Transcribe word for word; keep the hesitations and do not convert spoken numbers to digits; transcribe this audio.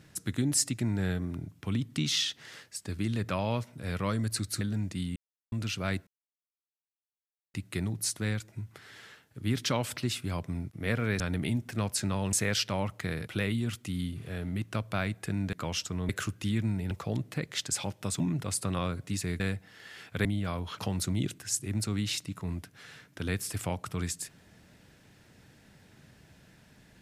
Begünstigen ähm, politisch ist der Wille da, äh, Räume zu zählen, die andersweitig genutzt werden. Wirtschaftlich, wir haben mehrere in einem internationalen sehr starke Player, die äh, Mitarbeitende Gastronomie rekrutieren in einem Kontext. Es hat das um, dass dann auch diese äh, Remis auch konsumiert. Das ist ebenso wichtig. Und der letzte Faktor ist